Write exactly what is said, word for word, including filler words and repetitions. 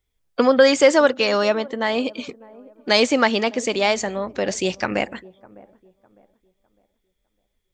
el mundo dice eso porque obviamente nadie, nadie se imagina que sería esa, ¿no? Pero sí es Canberra.